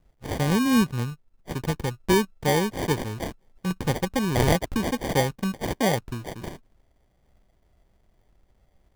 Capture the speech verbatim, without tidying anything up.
Same evening, she took a big pair of scissors and cut up the last piece of silk into small pieces.